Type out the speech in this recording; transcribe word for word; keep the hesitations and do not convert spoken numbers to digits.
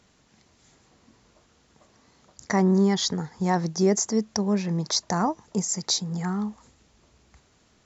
конечно я в детстве тоже мечтал и сочинял